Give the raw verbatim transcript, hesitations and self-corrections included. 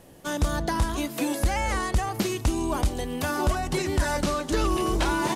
My mother, if you say I don't fit do, I'm the now. Wetin I go do?